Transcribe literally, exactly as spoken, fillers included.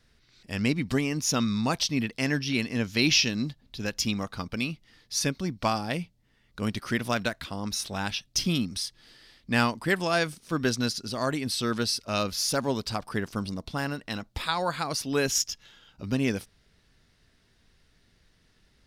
and maybe bring in some much-needed energy and innovation to that team or company simply by going to creativelive.com slash teams. Now, Creative Live for Business is already in service of several of the top creative firms on the planet and a powerhouse list of many of the